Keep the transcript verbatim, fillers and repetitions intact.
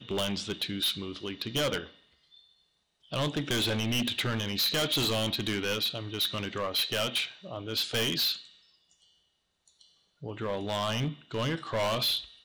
blends the two smoothly together. I don't think there's any need to turn any sketches on to do this. I'm just going to draw a sketch on this face. We'll draw a line going across